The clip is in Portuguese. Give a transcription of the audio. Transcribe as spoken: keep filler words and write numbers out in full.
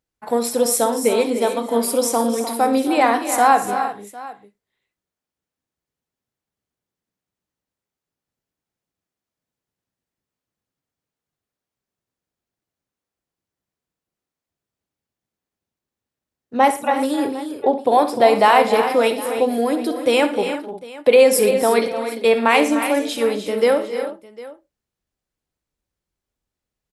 a construção deles é uma construção muito familiar, sabe? Mas pra mim, o ponto da idade é que o Aang ficou muito tempo preso, então ele é mais infantil, entendeu?